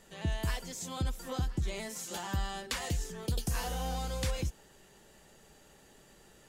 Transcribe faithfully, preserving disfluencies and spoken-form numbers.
I just wanna fuck and slide. I just wanna, I don't wanna waste